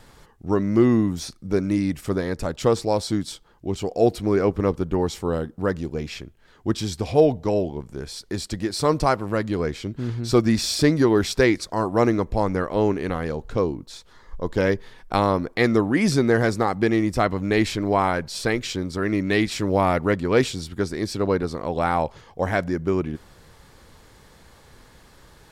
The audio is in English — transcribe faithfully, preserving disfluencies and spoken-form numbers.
removes the need for the antitrust lawsuits, which will ultimately open up the doors for a regulation, which is the whole goal of this, is to get some type of regulation mm-hmm. so these singular states aren't running upon their own N I L codes. Okay. Um, and the reason there has not been any type of nationwide sanctions or any nationwide regulations is because the N C double A doesn't allow or have the ability to